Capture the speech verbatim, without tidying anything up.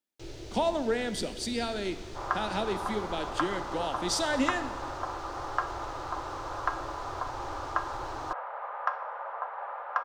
Call the Rams up. See how they how, how they feel about Jared Goff. They signed him.